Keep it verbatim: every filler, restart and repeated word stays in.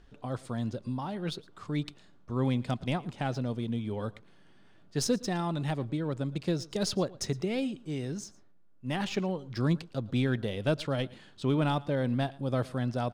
our friends at Myers Creek Brewing Company out in Cazenovia, New York, to sit down and have a beer with them, because guess what? Today is National Drink a Beer Day. That's right. So we went out there and met with our friends out